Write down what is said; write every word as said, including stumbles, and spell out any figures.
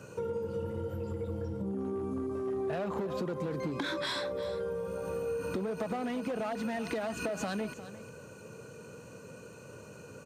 ऐ खूबसूरत लड़की, तुम्हें पता नहीं कि राजमहल के आसपास आने